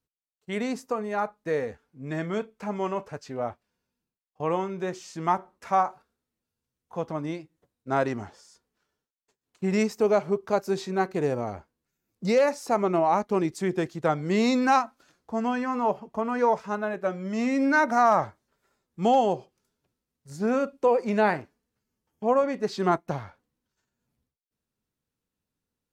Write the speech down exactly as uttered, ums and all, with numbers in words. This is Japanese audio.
キリストにあって眠った者たちは滅んでしまったことになります。キリストが復活しなければ、イエス様の後についてきたみんな、この世の、この世を離れたみんながもうずっといない。滅びてしまった。